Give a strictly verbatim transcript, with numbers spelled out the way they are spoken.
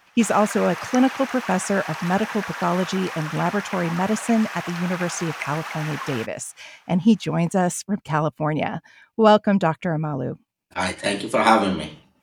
He's also a clinical professor of medical pathology and laboratory medicine at the University of California, Davis, and he joins us from California. Welcome, Doctor Omalu. Hi, thank you for having me.